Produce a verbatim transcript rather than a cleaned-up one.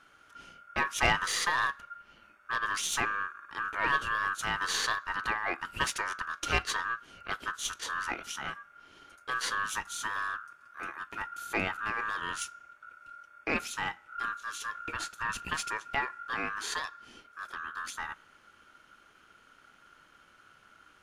It's on the ship. Maybe there's some intelligence on the ship, but I don't know, because there's gonna be touching. I can see trees also. Inches outside, maybe like five millimeters. Offset, inches and blisters, blisters aren't on the ship. I think there's that.